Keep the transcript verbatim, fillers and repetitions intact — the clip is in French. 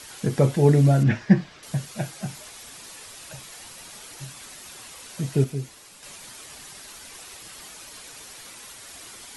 C'est pas pour le mal. Tout à fait.